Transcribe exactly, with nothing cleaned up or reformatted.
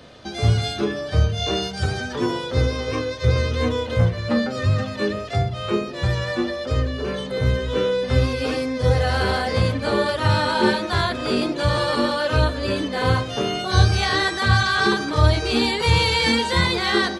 Opowiada mój miły żeniak.